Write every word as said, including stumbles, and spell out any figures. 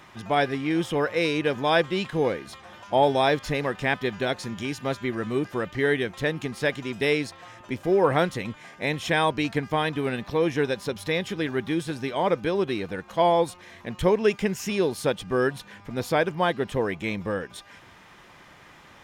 by the use or aid of live decoys. All live, tame, or captive ducks and geese must be removed for a period of ten consecutive days before hunting and shall be confined to an enclosure that substantially reduces the audibility of their calls and totally conceals such birds from the sight of migratory game birds.